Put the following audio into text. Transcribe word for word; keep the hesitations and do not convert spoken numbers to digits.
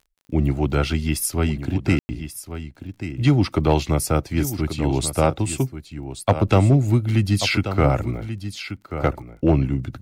У него даже есть свои критерии. Есть свои критерии. Девушка должна соответствовать, Девушка его, должна статусу, соответствовать его статусу, а потому выглядеть, а шикарно, выглядеть шикарно, как он любит